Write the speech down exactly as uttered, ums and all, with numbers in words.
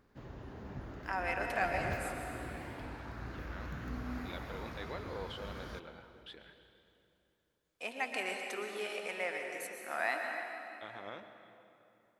A ver, otra vez. Ya. ¿La pregunta igual o solamente las opciones? Es la que destruye Eleven, dices, ¿no? ¿Eh? Ajá.